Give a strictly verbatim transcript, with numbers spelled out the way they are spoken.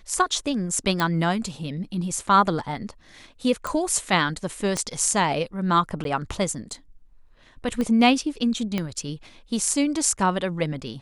Such things being unknown to him in his fatherland, he of course found the first essay remarkably unpleasant. But with native ingenuity he soon discovered a remedy.